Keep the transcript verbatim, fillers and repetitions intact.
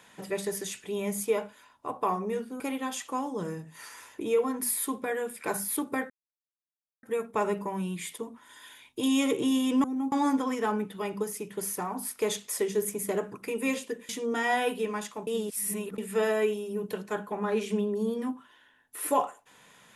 tiveste essa experiência, opa, o miúdo quer ir à escola. E eu ando super, a ficar super preocupada com isto e, e não, não ando a lidar muito bem com a situação, se queres que te seja sincera, porque em vez de esmegue, mais compreensiva e o tratar com mais miminho, fora.